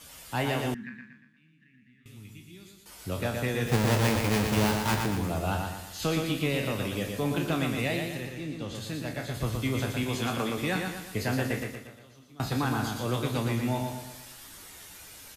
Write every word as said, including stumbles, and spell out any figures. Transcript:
hay algún... Lo que hace defender la incidencia acumulada. Soy Quique Rodríguez. Concretamente, hay trescientos sesenta casos positivos activos en la provincia que se han detectado en las últimas semanas, o lo que es lo mismo,